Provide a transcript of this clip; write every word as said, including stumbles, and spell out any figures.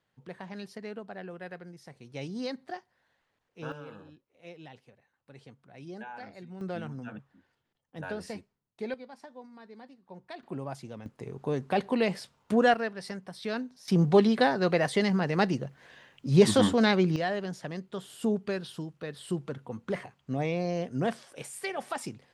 complejas en el cerebro para lograr aprendizaje. Y ahí entra el, ah. el, el álgebra, por ejemplo. Ahí entra claro, el sí. mundo de los números. Entonces, Dale, sí. ¿qué es lo que pasa con matemáticas? Con cálculo, básicamente. El cálculo es pura representación simbólica de operaciones matemáticas. Y eso uh-huh. es una habilidad de pensamiento súper, súper, súper compleja. No es, no es, es cero fácil.